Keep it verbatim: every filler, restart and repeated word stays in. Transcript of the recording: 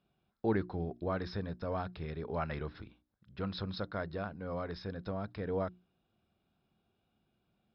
Ũrĩkũ warĩ seneta wa kerĩ wa Nairobi? Johnson Sakaja nĩwe warĩ seneta wa kerĩ wa